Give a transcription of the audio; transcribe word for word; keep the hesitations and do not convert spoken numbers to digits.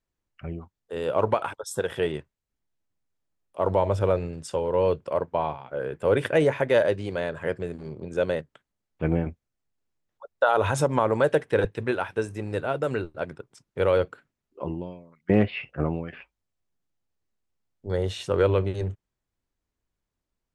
ايوه. آه، اربع احداث تاريخيه، اربع مثلا ثورات، اربع آه، تواريخ، اي حاجه قديمه يعني، حاجات من من زمان. تمام. انت على حسب معلوماتك ترتب لي الاحداث دي من الاقدم للاجدد. ايه رايك؟ الله ماشي، انا موافق. ماشي، طب يلا بينا.